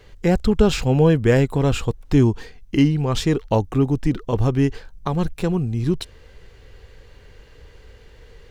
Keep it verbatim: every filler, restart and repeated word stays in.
এতটা সময় ব্যয় করা সত্ত্বেও এই মাসের অগ্রগতির অভাবে আমার কেমন নিরুৎ